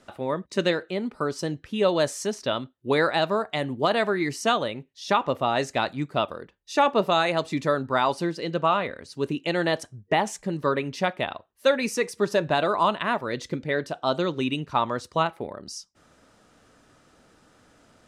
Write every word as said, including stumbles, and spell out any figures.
platform to their in-person P O S system. Wherever and whatever you're selling, Shopify's got you covered. Shopify helps you turn browsers into buyers with the internet's best converting checkout. thirty-six percent better on average compared to other leading commerce platforms.